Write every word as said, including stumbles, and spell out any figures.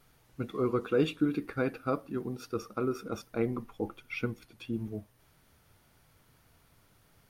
Mit eurer Gleichgültigkeit habt ihr uns das alles erst eingebrockt, schimpfte Timo.